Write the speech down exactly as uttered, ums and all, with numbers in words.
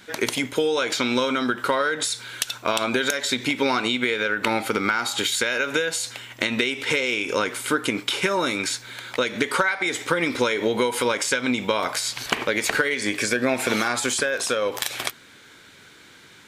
If you pull like some low numbered cards, um, there's actually people on eBay that are going for the master set of this, and they pay like freaking killings. Like the crappiest printing plate will go for like seventy bucks. Like it's crazy because they're going for the master set. So